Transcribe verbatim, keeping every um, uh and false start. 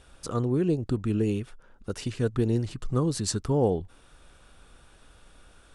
unwilling to believe that he had been in hypnosis at all.